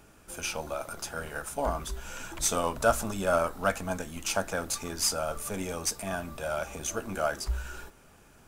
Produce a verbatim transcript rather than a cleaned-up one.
official uh, Terrier forums. So definitely uh, recommend that you check out his uh, videos and uh, his written guides.